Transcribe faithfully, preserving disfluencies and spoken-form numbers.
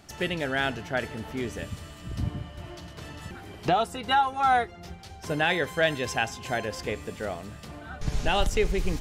spinning around to try to confuse it. Dosey, don't work! So now your friend just has to try to escape the drone. Now let's see if we can